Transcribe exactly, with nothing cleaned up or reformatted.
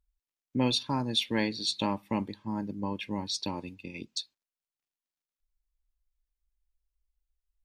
Most harness races start from behind the motorized starting gate.